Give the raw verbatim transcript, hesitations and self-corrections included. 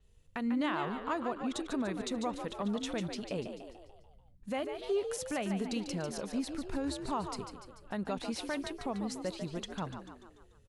And now I want you to come over to Rofford on the twenty-eighth. Then he explained the details of his proposed party and got his friend to promise that he would come.